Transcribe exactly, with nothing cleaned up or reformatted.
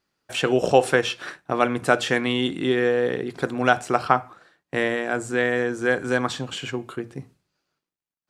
יאפשרו חופש, אבל מצד שני יקדמו להצלחה. אז זה, זה מה שאני חושב שהוא קריטי.